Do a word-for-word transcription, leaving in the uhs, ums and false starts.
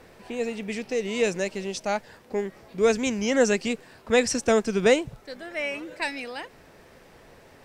De bijuterias, né? Que a gente está com duas meninas aqui. Como é que vocês estão? Tudo bem? Tudo bem, Camila.